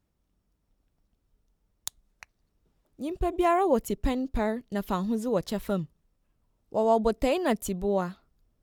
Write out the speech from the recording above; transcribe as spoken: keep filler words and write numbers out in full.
Nyimpa biara wɔte pɛn par na fa ahodze wɔ kyɛfa mu. Wɔwɔ botae na tibowa.